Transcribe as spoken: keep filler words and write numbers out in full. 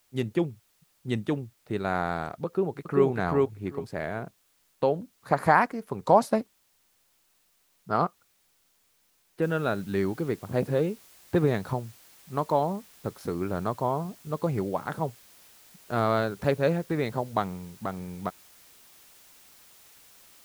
nhìn chung nhìn chung thì là bất cứ một cái crew nào crew, thì crew. cũng sẽ tốn khá khá cái phần cost đấy. Đó. Cho nên là liệu cái việc mà thay thế tiếp viên hàng không nó có thật sự là nó có nó có hiệu quả không? À, thay thế tiếp viên hàng không bằng bằng bằng